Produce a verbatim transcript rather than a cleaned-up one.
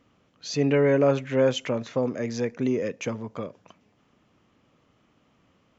Cinderella's dress transformed exactly at twelve o'clock